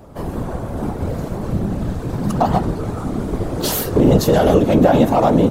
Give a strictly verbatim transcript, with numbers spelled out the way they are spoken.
이 지나는 굉장히 사람이